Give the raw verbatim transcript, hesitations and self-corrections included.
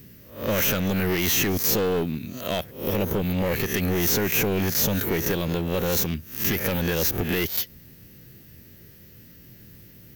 jag kände med reshoots och ja, hålla på med marketing research och lite sånt skit gällande vad det är som klickar med deras publik.